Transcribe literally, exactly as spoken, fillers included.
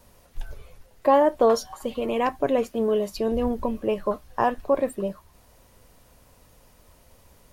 Cada tos se genera por la estimulación de un complejo arco reflejo.